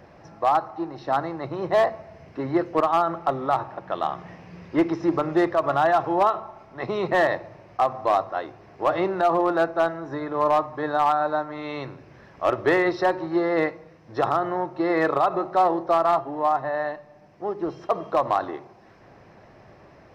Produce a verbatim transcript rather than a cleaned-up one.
इस बात की निशानी नहीं है कि ये कुरान अल्लाह का कलाम है, ये किसी बंदे का बनाया हुआ नहीं है। अब बात आई व इन्नहु लतंजीलु रब्बिल आलमीन, और बेशक ये जहानों के रब का उतारा हुआ है, वो जो सबका मालिक,